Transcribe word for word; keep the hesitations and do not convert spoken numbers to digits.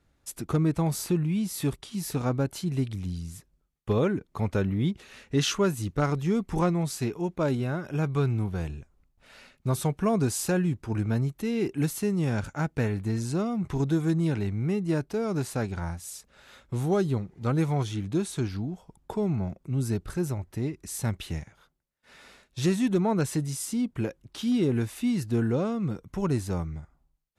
comme étant celui sur qui sera bâtie l'Église. Paul, quant à lui, est choisi par Dieu pour annoncer aux païens la bonne nouvelle. Dans son plan de salut pour l'humanité, le Seigneur appelle des hommes pour devenir les médiateurs de sa grâce. Voyons dans l'évangile de ce jour comment nous est présenté Saint Pierre. Jésus demande à ses disciples qui est le Fils de l'homme pour les hommes.